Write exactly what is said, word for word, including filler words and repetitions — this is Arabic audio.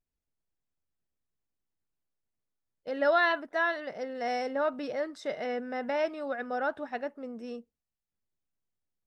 اللي هو بتاع ال- ال- اللي هو بينشئ مباني وعمارات وحاجات من دي.